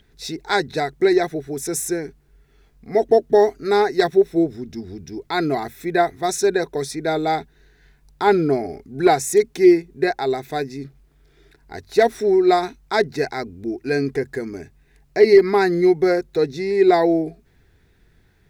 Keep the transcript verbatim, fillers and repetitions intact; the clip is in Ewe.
si adza kple yaƒoƒo sesẽ. Mɔkpɔkpɔ na yaƒoƒo ʋuduʋudu anɔ afi ɖa va se ɖe kɔsiɖa la anɔ blaasieke ɖe alafa dzi. Atsiaƒu la adze agbo le ŋkeke me eye manyo be tɔdzilawo